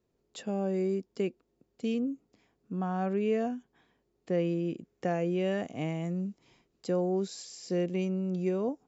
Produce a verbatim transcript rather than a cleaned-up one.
Chao Hick Tin Maria Dyer and Joscelin Yeo